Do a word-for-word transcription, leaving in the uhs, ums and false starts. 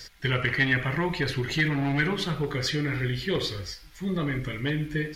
De la pequeña parroquia surgieron numerosas vocaciones religiosas, fundamentalmente